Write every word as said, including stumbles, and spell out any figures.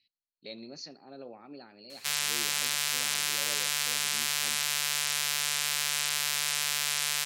لان مثلا انا لو عامل عمليه حسابيه عايز احصلها على الاي اي واحصلها بدون حد.